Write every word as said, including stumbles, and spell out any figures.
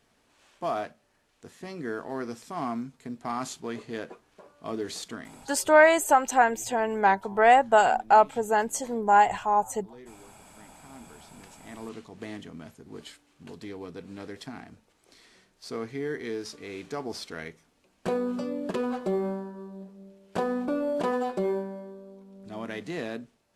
but the finger or the thumb can possibly hit other strings. The stories sometimes turn macabre, but are presented in light-hearted. Later with Frank Converse and his analytical banjo method, which we'll deal with at another time. So here is a double strike. Now what I did